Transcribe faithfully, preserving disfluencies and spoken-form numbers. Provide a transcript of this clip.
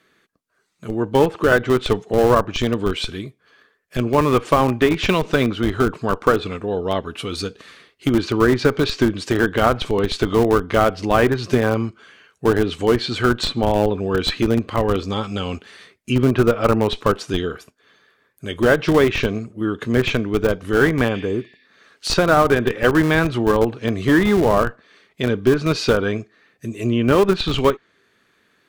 Now, we're both graduates of Oral Roberts University, and one of the foundational things we heard from our president, Oral Roberts, was that he was to raise up his students to hear God's voice, to go where God's light is dim, where his voice is heard small, and where his healing power is not known, even to the uttermost parts of the earth. And at graduation, we were commissioned with that very mandate, sent out into every man's world, and here you are in a business setting, and, and you know this is what